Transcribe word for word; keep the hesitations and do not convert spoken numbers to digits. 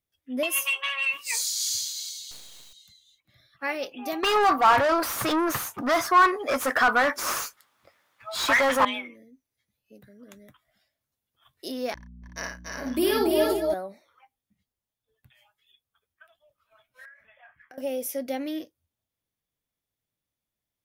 This. Alright, Demi Lovato sings this one. It's a cover. She doesn't. He doesn't know it. Yeah. Uh, Be a Will. Okay, so Demi.